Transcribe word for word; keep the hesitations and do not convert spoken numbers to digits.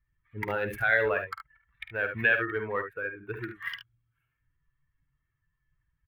in my entire life, and I've never been more excited. This is